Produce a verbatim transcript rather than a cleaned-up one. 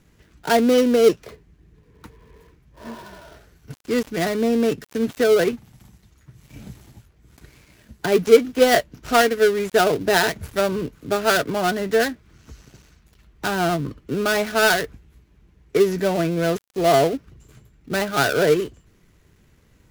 I may make, excuse me, I may make some chili. I did get part of a result back from the heart monitor. Um, my heart is going real slow, my heart rate.